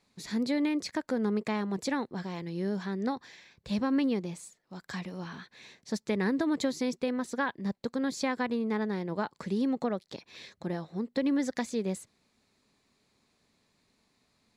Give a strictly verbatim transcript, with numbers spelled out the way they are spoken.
さんじゅうねん近く飲み会はもちろん我が家の夕飯の定番メニューです。わかるわ。そして何度も挑戦していますが、納得の仕上がりにならないのがクリームコロッケ。これは本当に難しいです。